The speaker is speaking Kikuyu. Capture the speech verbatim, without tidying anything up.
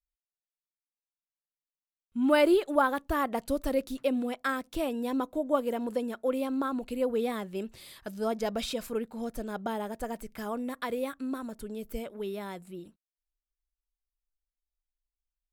Mweri wa gatandatũ tarĩki ĩmwe a Kenya makũngũagĩra mũthenya ũrĩa mamũkĩrire wĩyathi thutha wa njamba cia bũrũri kũhotana mbara gatagatĩ kao na arĩa mamatunyĩte wĩyathi.